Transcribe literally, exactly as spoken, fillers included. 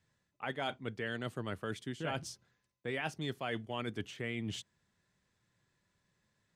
I got Moderna for my first two shots. Right. They asked me if I wanted to change